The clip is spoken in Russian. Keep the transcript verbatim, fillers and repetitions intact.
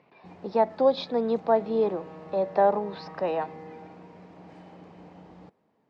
Я точно не поверю, это русская.